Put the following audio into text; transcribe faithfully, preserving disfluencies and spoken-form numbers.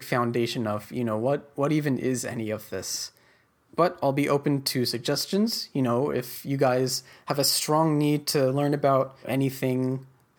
foundation of, you know, what, what even is any of this. But I'll be open to suggestions. You know, if you guys have a strong need to learn about anything